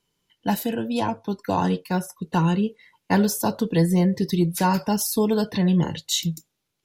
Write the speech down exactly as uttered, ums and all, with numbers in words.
La ferrovia Podgorica-Scutari è allo stato presente utilizzata solo da treni merci.